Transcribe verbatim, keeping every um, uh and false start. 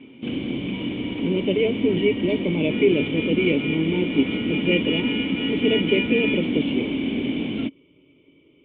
El material fungible, com ara piles, bateries, pneumàtics, etcètera, no serà objecte de prestació.